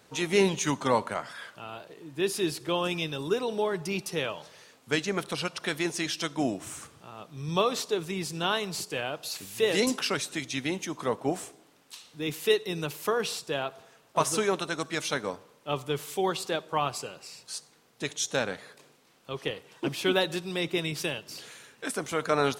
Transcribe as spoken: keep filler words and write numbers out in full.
dziewięciu krokach. Uh, this is going in a little more detail. Wejdziemy w troszeczkę więcej szczegółów. Uh, most of these nine steps fit. Większość z tych dziewięciu kroków they fit in the first step pasują do tego pierwszego. Of the four-step process. Z tych czterech. Okay, I'm sure that didn't make any sense. Jestem przekonany, że